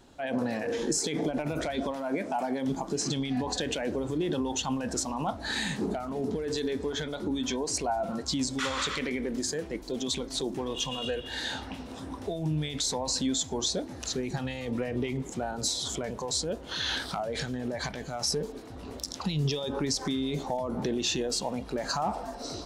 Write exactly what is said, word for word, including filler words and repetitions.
মানে stake প্ল্যাটারটা try করার আগে তার আগে আমি ভাবতেছি যে মিট বক্সটাই ট্রাই করে ফেলি, এটা লোক সামলাইতেছে না আমার, কারণ উপরে যে ডেকোরেশনটা খুবই জোস, মানে চিজগুলো হচ্ছে কেটে কেটে দিছে, দেখতেও জোস লাগছে। উপরে হচ্ছে ওনাদের ওন মেড সস ইউজ করছে, সো এখানে ব্র্যান্ডিং ফ্ল্যান্স ফ্ল্যাঙ্কসের, আর এখানে লেখা টেখা আছে এনজয় ক্রিস্পি হট ডেলিশিয়াস, অনেক লেখা।